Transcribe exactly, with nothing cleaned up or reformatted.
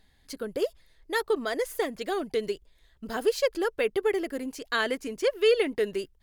కుంటే నాకు మనశ్శాంతిగా ఉంటుంది, భవిష్యత్లో పెట్టుబడుల గురించి ఆలోచించే వీలుంటుంది.